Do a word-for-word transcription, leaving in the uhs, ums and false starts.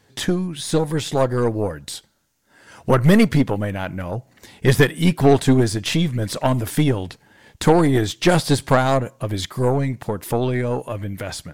two Silver Slugger Awards. What many people may not know is that equal to his achievements on the field, Torey is just as proud of his growing portfolio of investments.